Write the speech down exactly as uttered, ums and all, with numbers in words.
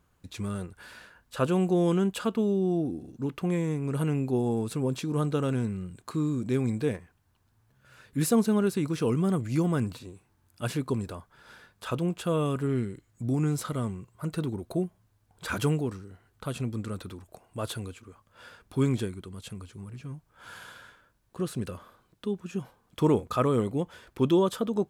있지만 자전거는 차도로 통행을 하는 것을 원칙으로 한다라는 그 내용인데 일상생활에서 이것이 얼마나 위험한지 아실 겁니다. 자동차를 모는 사람한테도 그렇고 자전거를 타시는 분들한테도 그렇고 마찬가지로요. 보행자에게도 마찬가지고 말이죠. 그렇습니다. 또 보죠. 도로 가로 열고 보도와 차도가